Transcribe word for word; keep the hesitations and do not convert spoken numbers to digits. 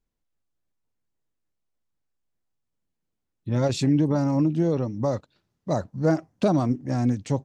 Ya şimdi ben onu diyorum. Bak, bak ben tamam yani çok